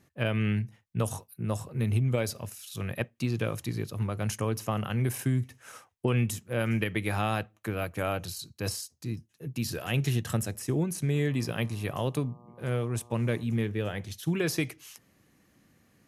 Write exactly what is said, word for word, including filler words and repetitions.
ähm, noch, noch einen Hinweis auf so eine App, die sie da, auf die sie jetzt offenbar ganz stolz waren, angefügt. Und ähm, der B G H hat gesagt, ja, das, das, die, diese eigentliche Transaktionsmail, diese eigentliche Autoresponder-E-Mail wäre eigentlich zulässig.